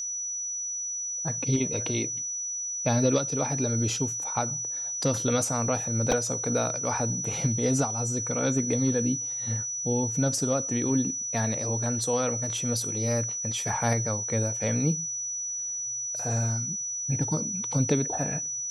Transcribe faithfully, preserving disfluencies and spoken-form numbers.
اكيد اكيد. يعني دلوقتي الواحد لما بيشوف حد طفل مثلا رايح المدرسة وكده، الواحد بي- بيزعل على الذكريات الجميلة دي. وفي نفس الوقت بيقول يعني هو كان صغير، ما كانش فيه مسؤوليات، ما كانش فيه حاجة وكده، فاهمني؟ آه. انت كنت كنت بتحب